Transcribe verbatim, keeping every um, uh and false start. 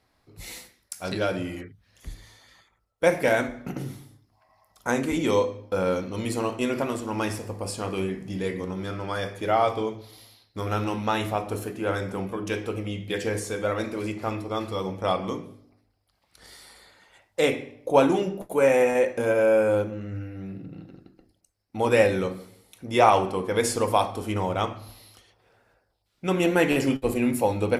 Al di là Sì. di... Perché anche io eh, non mi sono, in realtà non sono mai stato appassionato di, di Lego, non mi hanno mai attirato, non hanno mai fatto effettivamente un progetto che mi piacesse veramente così tanto tanto da comprarlo. E qualunque ehm, modello di auto che avessero fatto finora non mi è mai piaciuto fino in fondo